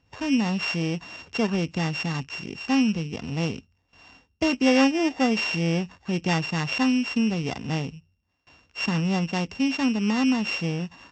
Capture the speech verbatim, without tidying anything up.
困难时就会掉下沮丧的眼泪，被别人误会时会掉下伤心的眼泪，想念在天上的妈妈时